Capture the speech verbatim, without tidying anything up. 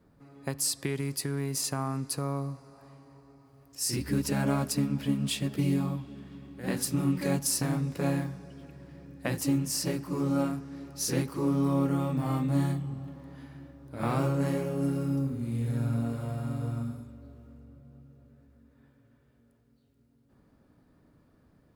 et Spiritui Sancto, sicut erat in principio, et nunc et semper, et in saecula saeculorum. Amen. Alleluia.